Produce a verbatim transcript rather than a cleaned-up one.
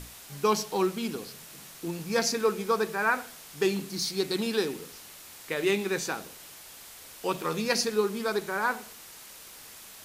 dos olvidos. Un día se le olvidó declarar veintisiete mil euros que había ingresado. Otro día se le olvida declarar